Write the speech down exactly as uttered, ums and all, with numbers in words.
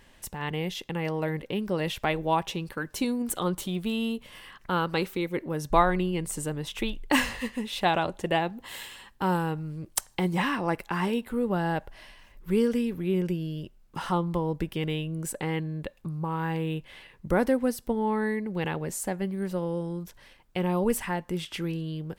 Spanish, and I learned English by watching cartoons on T V. Uh, my favorite was Barney and Sesame Street. Shout out to them. Um, and yeah, like I grew up really, really humble beginnings, and my brother was born when I was seven years old, and I always had this dream